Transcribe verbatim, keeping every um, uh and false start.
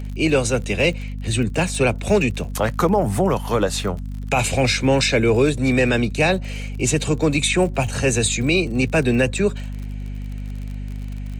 et leurs intérêts. Résultat, cela prend du temps. Ouais, comment vont leurs relations ? Pas franchement chaleureuse, ni même amicale, et cette reconduction pas très assumée n'est pas de nature